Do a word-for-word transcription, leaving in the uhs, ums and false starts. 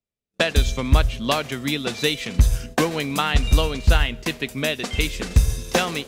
Fetters for much larger realizations, growing mind-blowing scientific meditations. Tell me